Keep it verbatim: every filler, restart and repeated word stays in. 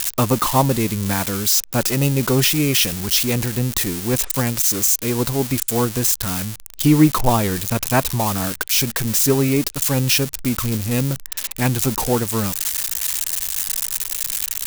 of accommodating matters, that in a negotiation which he entered into with Francis a little before this time, he required that that monarch should conciliate friendship between him and the court of Rome.